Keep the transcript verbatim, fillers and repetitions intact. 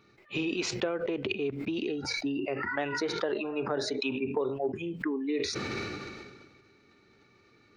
He started a PhD at Manchester University before moving to Leeds.